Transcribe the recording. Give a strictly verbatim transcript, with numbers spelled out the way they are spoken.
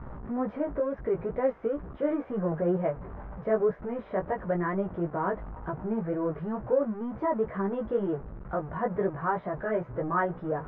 मुझे तो उस क्रिकेटर से चिढ़ सी हो गई है जब उसने शतक बनाने के बाद अपने विरोधियों को नीचा दिखाने के लिए अभद्र भाषा का इस्तेमाल किया।